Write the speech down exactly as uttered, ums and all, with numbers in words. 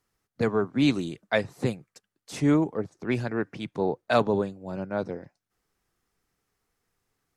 There were really, I think, two or three hundred people elbowing one another.